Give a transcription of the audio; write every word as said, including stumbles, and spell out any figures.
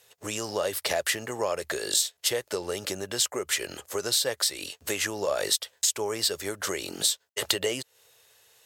Real-life captioned eroticas. Check the link in the description for the sexy, visualized stories of your dreams. And today's